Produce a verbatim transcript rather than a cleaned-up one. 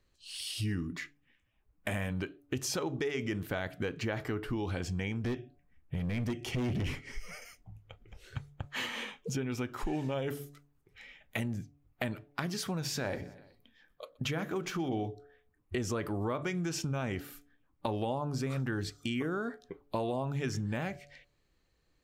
huge. And it's so big, in fact, that Jack O'Toole has named it. And he named it Katie. Xander's like, cool knife. And and I just want to say, Jack O'Toole is like rubbing this knife along Xander's ear, along his neck.